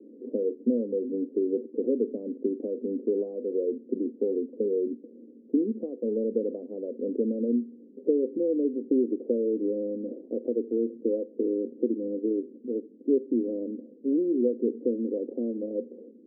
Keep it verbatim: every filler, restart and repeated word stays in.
declare a snow emergency, which prohibits on-street parking to allow the roads to be fully cleared. Can you talk a little bit about how that's implemented? So a snow emergency is declared when our public works director, city managers will issue one. We look at things like how much